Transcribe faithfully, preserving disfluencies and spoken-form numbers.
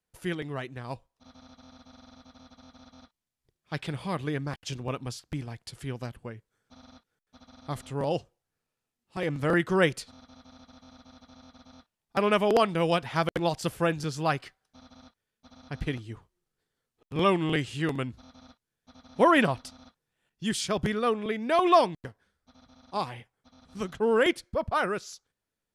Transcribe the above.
feeling right now. I can hardly imagine what it must be like to feel that way. After all, I am very great. I don't ever wonder what having lots of friends is like. I pity you. Lonely human. Worry not. You shall be lonely no longer. I, the great Papyrus,